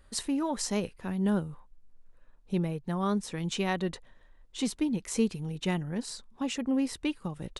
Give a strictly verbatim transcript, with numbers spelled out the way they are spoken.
It's for your sake, I know." He made no answer, and she added, "She's been exceedingly generous. Why shouldn't we speak of it?"